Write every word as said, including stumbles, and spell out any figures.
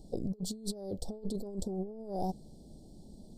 the Jews are told to go into war